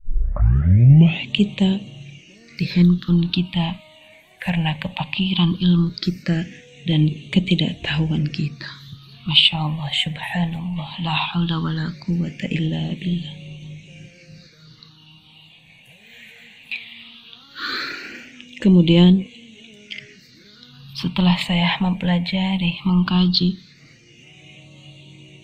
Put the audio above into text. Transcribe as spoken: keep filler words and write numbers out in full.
buah kita di handphone kita karena kepakiran ilmu kita dan ketidaktahuan kita. Masya Allah, subhanallah, la hawla wa la quwwata illa billah. Kemudian setelah saya mempelajari, mengkaji